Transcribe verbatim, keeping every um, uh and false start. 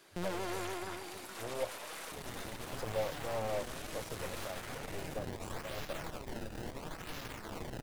Och alltså vad, vad, vad så det är